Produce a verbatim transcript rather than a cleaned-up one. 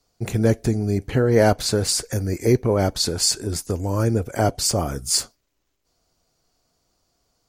Connecting the periapsis and the apoapsis is the line of apsides.